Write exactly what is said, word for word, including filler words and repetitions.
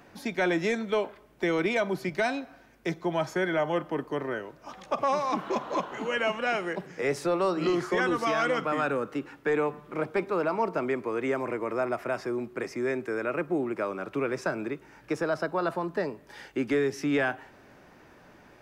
Música leyendo teoría musical es como hacer el amor por correo. ¡Qué buena frase! Eso lo dijo Luciano, Luciano Pavarotti. Pavarotti. Pero respecto del amor también podríamos recordar la frase de un presidente de la República, don Arturo Alessandri, que se la sacó a La Fontaine y que decía: